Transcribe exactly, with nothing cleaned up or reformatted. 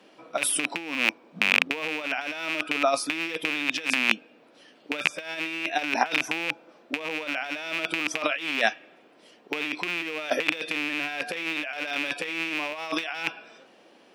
السكون وهو العلامة الأصلية للجزم، والثاني الحذف وهو العلامة الفرعية. ولكل واحدة من هاتين العلامتين مواضع